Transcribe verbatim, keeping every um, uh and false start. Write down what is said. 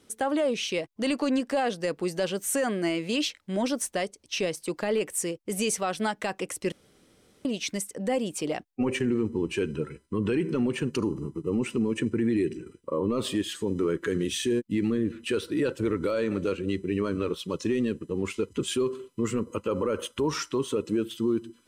составляющая. Далеко не каждая, пусть даже ценная вещь, может стать частью коллекции. Здесь важна как экспертиза, личность дарителя. Мы очень любим получать дары. Но дарить нам очень трудно, потому что мы очень привередливы. А у нас есть фондовая комиссия, и мы часто и отвергаем, и даже не принимаем на рассмотрение, потому что это все нужно отобрать то, что соответствует